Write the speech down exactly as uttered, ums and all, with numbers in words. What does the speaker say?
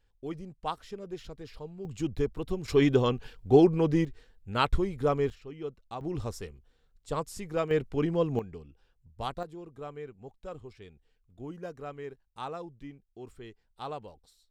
ওইদিন পাক সেনাদের সাথে সম্মুখ যুদ্ধে প্রথম শহীদ হন গৌরনদীর নাঠৈ গ্রামের সৈয়দ আবুল হাসেম, চাঁদশী গ্রামের পরিমল মণ্ডল, বাটাজোর গ্রামের মোক্তার হোসেন, গৈলা গ্রামের আলাউদ্দিন ওরফে আলা বক্স